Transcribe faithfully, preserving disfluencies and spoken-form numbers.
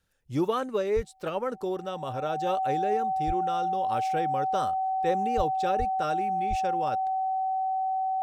યુવાન વયે જ ત્રાવણકોરના મહારાજા ઐલયમ થીરુનાલનો આશ્રય મળતાં તેમની ઔપચારિક તાલીમની શરૂઆત